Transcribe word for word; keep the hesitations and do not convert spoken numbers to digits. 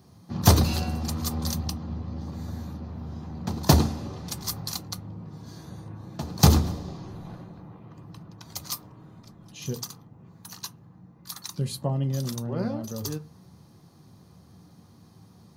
Shit. They're spawning in and running well, out, bro. It